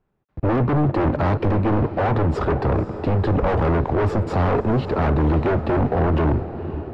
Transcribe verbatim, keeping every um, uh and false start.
Neben den adligen Ordensrittern dienten auch eine große Zahl Nichtadelige dem Orden.